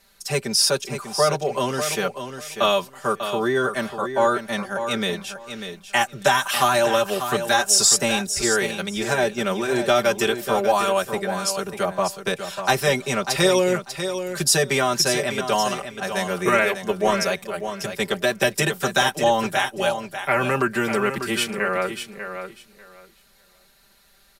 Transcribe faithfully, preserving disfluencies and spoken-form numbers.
taken such taken incredible, such ownership, incredible ownership of her of career her and her career art and her, and her image, and her image at that high a level for that level sustained for that period. Sustained I mean, you had, you know, Lady had, Gaga you know, did it for a while, I think, and then started to drop off a bit. I think, you know, Taylor could say Beyonce and Madonna, I think, are the, right. the, the ones I, I can think of that, that did it for that long, that well. I remember during the Reputation era,